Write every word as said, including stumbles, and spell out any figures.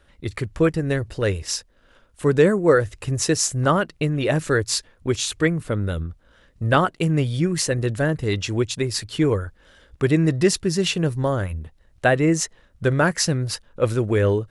it could put in their place, for their worth consists not in the efforts which spring from them, not in the use and advantage which they secure, but in the disposition of mind, that is, the maxims of the will